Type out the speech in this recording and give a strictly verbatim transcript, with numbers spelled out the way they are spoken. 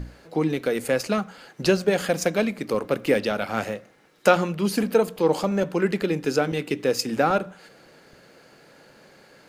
खोलने का ये फैसला जज्बे खैरसगाली के तौर पर किया जा रहा है। ताहम दूसरी तरफ तोरखम में पॉलिटिकल इंतजामिया के तहसीलदार